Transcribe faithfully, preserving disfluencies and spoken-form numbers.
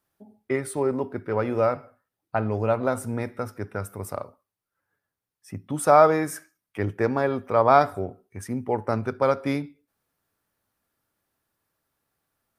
Eso es lo que te va a ayudar a lograr las metas que te has trazado. Si tú sabes que el tema del trabajo es importante para ti,